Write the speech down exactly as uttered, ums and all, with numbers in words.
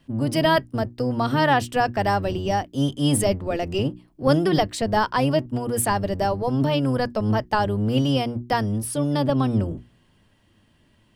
ಗುಜರಾತ್ ಮತ್ತು ಮಹಾರಾಷ್ಟ್ರ ಕರಾವಳಿಯ ಇಇಜೆಡ್ ಒಳಗೆ ಒಂದು ಲಕ್ಷದ ಐವತ್ತ್ಮೂರು ಸಾವಿರದ ಒಂಬೈನೂರ ತೊಂಬತ್ತಾರು ಮಿಲಿಯನ್ ಟನ್ ಸುಣ್ಣದ ಮಣ್ಣು.